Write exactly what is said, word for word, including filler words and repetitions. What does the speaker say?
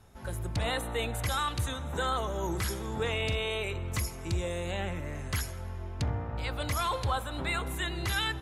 Cause the best things come to those who wait, yeah. Even Rome wasn't built in a